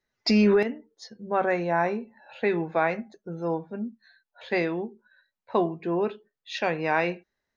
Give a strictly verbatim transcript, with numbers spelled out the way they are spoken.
Duwynt, moreau, rhywfaint, ddwfn, rhyw, powdwr, sioeau.